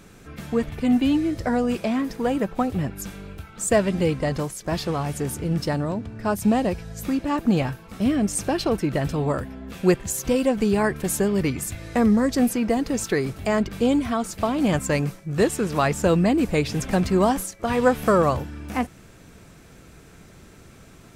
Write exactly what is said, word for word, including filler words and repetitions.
With convenient early and late appointments, Seven Day Dental specializes in general, cosmetic, sleep apnea, and specialty dental work. With state-of-the-art facilities, emergency dentistry, and in-house financing, this is why so many patients come to us by referral.